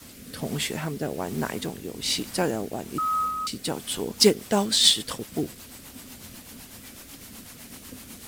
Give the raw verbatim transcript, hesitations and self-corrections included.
同学他们在玩哪一种游戏，再来玩一游戏叫做剪刀石头布。